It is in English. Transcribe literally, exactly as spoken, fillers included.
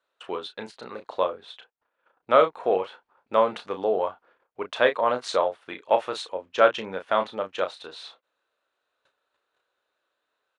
was instantly closed. No court known to the law would take on itself the office of judging the fountain of justice.